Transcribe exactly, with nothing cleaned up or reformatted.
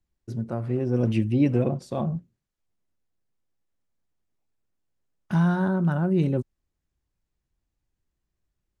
talvez, ela de vidro, ela só. Ah, maravilha.